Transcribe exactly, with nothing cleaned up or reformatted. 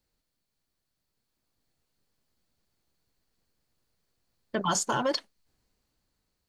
Der Masterarbeit?